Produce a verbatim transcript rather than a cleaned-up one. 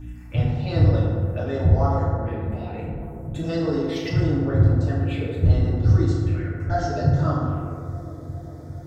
and handling of a water-ridden body to handle the extreme breaking temperatures and increased pressure that come